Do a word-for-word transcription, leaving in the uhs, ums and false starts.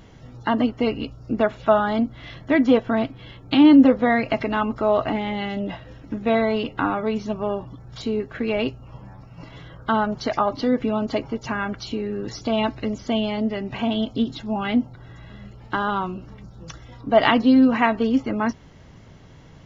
I think they, they're fun, they're different, and they're very economical and very uh, reasonable to create, um, to alter if you want to take the time to stamp and sand and paint each one. Um, but I do have these in my